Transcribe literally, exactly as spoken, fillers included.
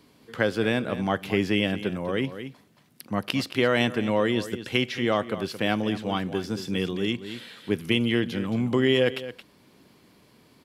president of Marchese Antinori. Marchese Piero Antinori is the patriarch of his family's wine business in Italy, with vineyards in Umbria,